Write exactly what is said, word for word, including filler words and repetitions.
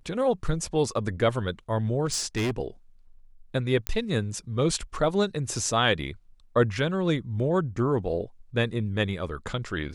general principles of the government are more stable, and the opinions most prevalent in society are generally more durable than in many other countries.